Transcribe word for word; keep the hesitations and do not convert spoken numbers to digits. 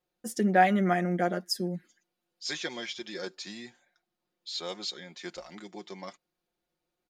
Was ist denn deine Meinung da dazu? Sicher möchte die I T serviceorientierte Angebote machen,